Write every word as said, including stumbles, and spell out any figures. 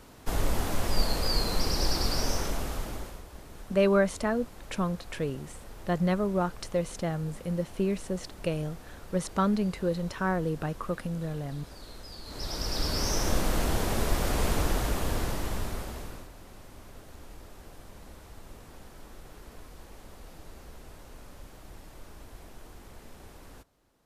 They were stout-trunked trees that never rocked their stems in the fiercest gale, responding to it entirely by crooking their limbs.